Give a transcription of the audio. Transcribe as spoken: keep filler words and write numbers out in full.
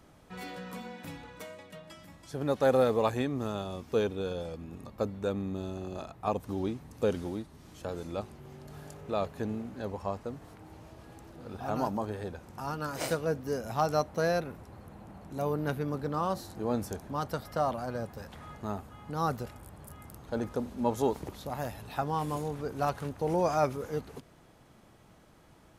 شفنا طير ابراهيم، طير قدم عرض قوي، طير قوي شهد الله، لكن يا ابو خاتم الحمام ما في حيله. انا اعتقد هذا الطير لو انه في مقناص يونسك ما تختار عليه طير. آه. نادر. خليك مبسوط. صحيح الحمامه مو ب... لكن طلوعه